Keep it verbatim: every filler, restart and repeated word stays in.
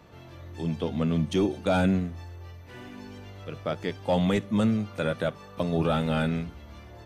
untuk menunjukkan berbagai komitmen terhadap pengurangan